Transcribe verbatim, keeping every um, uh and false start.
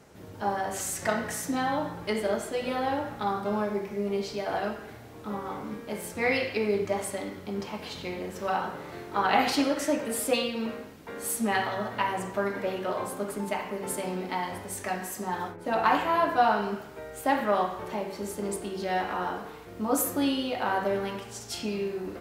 Uh, skunk smell is also yellow, um, but more of a greenish yellow. Um, it's very iridescent and textured as well. Uh, it actually looks like the same smell as burnt bagels. Looks exactly the same as the skunk smell. So I have um, several types of synesthesia. Uh, mostly uh, they're linked to